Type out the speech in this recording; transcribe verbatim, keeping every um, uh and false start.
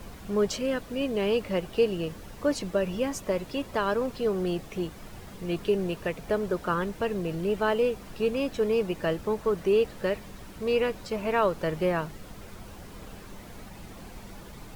मुझे अपने नए घर के लिए कुछ बढ़िया स्तर की तारों की उम्मीद थी, लेकिन निकटतम दुकान पर मिलने वाले गिने चुने विकल्पों को देखकर मेरा चेहरा उतर गया।